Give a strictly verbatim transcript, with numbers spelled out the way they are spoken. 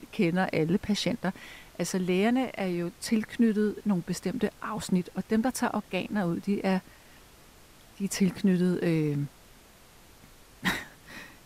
kender alle patienter. Altså lægerne er jo tilknyttet nogle bestemte afsnit, og dem, der tager organer ud, de er, de er tilknyttet... Øh,